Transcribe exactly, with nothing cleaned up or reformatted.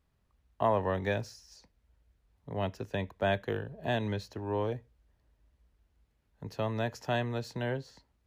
all of our guests. We want to thank Backer and Mister Roy. Until next time, listeners,